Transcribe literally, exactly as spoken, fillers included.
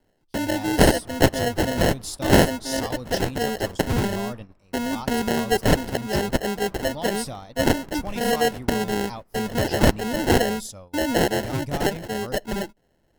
He loves good stuff, solid changeup, throws pretty hard, and a lot of love to alongside twenty-five-year-old outfielder Johnny Damon. So, young guy,